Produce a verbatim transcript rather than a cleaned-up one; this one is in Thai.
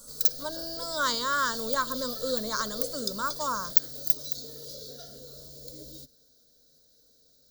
มันเหนื่อยอ่ะหนูอยากทำอย่างอื่นอยากอ่านหนังสือมากกว่า